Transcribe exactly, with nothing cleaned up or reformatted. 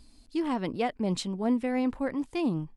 You haven't yet mentioned one very important thing.